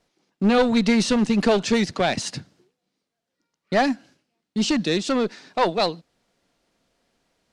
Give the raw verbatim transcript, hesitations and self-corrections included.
No, we do something called Truth Quest. Yeah? You should do. Some. Oh, well...